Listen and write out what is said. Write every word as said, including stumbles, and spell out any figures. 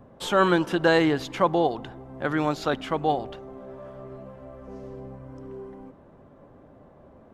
Sermon today is troubled. Everyone say troubled.